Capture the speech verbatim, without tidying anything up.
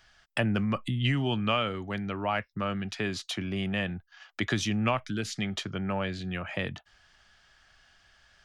And the, you will know when the right moment is to lean in because you're not listening to the noise in your head.